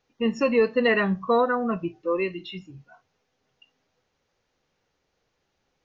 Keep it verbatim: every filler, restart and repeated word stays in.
pensò di ottenere ancora una vittoria decisiva.